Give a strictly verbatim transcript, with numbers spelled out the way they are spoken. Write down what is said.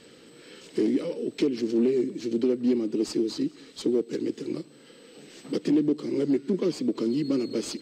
et auquel je voulais, je voudrais bien m'adresser aussi, ce qui va permettre là. Mais pourquoi c'est Bokangi Banabasi?